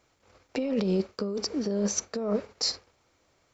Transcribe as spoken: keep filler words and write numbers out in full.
Barely got the skirt.